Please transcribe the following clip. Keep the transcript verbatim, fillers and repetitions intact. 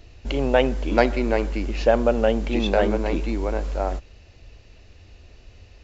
nineteen ninety. nineteen ninety. December nineteen ninety. December ninety when it died.